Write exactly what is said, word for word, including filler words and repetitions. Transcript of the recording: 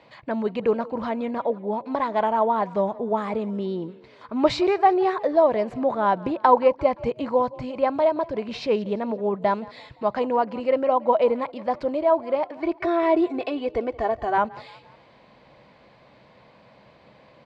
na muingi ndunakuruhanio na uguo maragarara watho wa arimi. Mucirithania Lawrence Mugambi augite ati igoti ria maria maturigiceirie na mugunda mwaka-ini wa ngiri igĩrĩ mĩrongo ĩrĩ na ithatũ ni riaugire thirikari ni igite mitaratara